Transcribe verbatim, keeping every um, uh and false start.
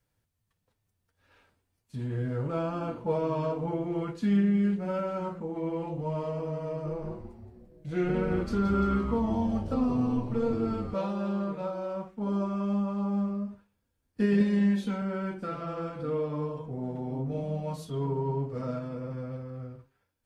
Dire la croix où tu meurs pour moi, je te contemple par la foi, et je t'adore, ô mon Sauveur.